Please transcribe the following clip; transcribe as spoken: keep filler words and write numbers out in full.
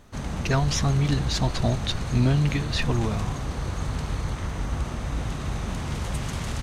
quarante-cinq mille cent trente Meung-sur-Loire